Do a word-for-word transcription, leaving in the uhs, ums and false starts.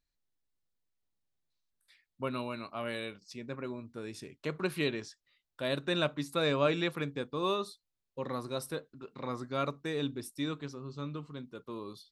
Bueno, bueno, a ver, siguiente pregunta. Dice, ¿qué prefieres? ¿Caerte en la pista de baile frente a todos o rasgaste, rasgarte el vestido que estás usando frente a todos?